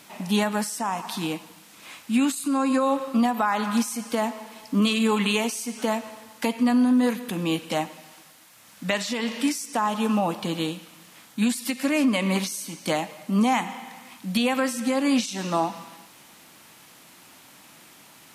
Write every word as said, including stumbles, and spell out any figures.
Dievas sakė, jūs nuo jo nevalgysite, nei jo liesite, kad nenumirtumėte. Bet žaltys tarė moteriai, jūs tikrai nemirsite, ne, Dievas gerai žino,